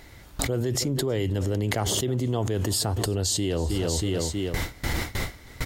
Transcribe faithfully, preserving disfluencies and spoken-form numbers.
Rydyd ti'n dweud na fyddwn ni'n gallu mynd i nofio dydd Sadwrn a Sul.